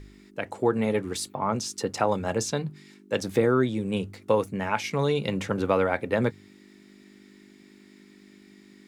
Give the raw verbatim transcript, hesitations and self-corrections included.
that coordinated response to telemedicine that's very unique, both nationally in terms of other academic